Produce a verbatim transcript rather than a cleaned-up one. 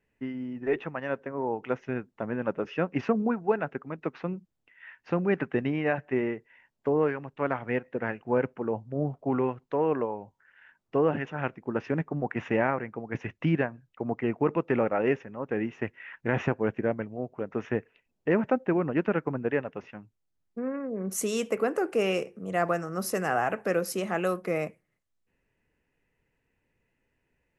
Y de hecho mañana tengo clases también de natación y son muy buenas, te comento que son, son muy entretenidas, te, todo, digamos, todas las vértebras del cuerpo, los músculos, todo lo, todas esas articulaciones como que se abren, como que se estiran, como que el cuerpo te lo agradece, ¿no? Te dice, gracias por estirarme el músculo. Entonces, es bastante bueno, yo te recomendaría natación. Mm, sí, te cuento que, mira, bueno, no sé nadar, pero sí es algo que